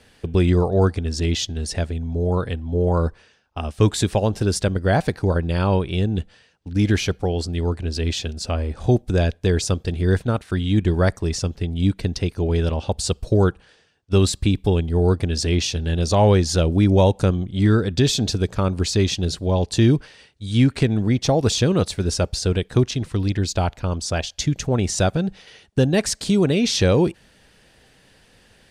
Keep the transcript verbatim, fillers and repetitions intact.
Your organization is having more and more uh, folks who fall into this demographic who are now in leadership roles in the organization. So I hope that there's something here, if not for you directly, something you can take away that'll help support those people in your organization. And as always, uh, we welcome your addition to the conversation as well, too. You can reach all the show notes for this episode at coachingforleaders.com slash 227. The next Q and A show